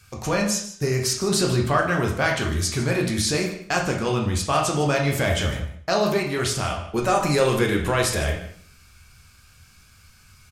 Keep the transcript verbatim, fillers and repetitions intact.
At Quince, they exclusively partner with factories committed to safe, ethical, and responsible manufacturing. Elevate your style without the elevated price tag.